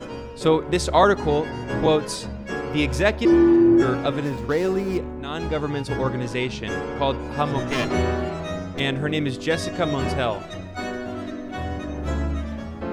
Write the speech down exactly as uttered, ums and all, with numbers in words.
So this article quotes the executive of an Israeli non-governmental organization called HaMoked, and her name is Jessica Montel.